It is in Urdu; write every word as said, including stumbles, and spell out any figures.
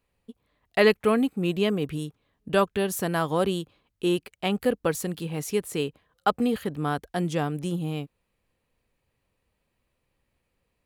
الیکٹرانک میڈیا میں بھی ڈاکٹر ثناء غوری ایک اینکر پرسن کی حیثیت سے اپنی خدمات انجام دی ہیں ۔